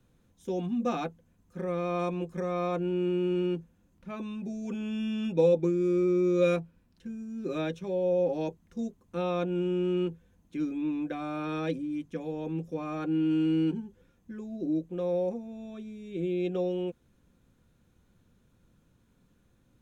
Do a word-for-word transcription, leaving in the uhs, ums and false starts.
สมบัติครามครันทำบุญบ่เบื่อเชื่อชอบทุกอันจึงได้จอมขวัญลูกน้อยนง